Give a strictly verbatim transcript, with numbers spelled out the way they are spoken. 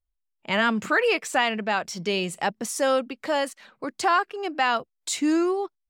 And I'm pretty excited about today's episode because we're talking about two